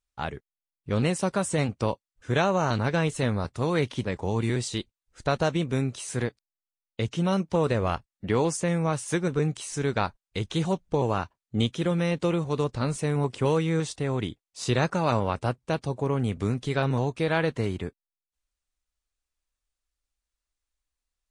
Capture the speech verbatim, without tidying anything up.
ある。米坂線とフラワー長井線は当駅で合流し、再び分岐する。駅南方では、両線はすぐ分岐するが、駅北方は にキロメートル ほど単線を共有しており、白川を渡ったところに分岐が設けられている。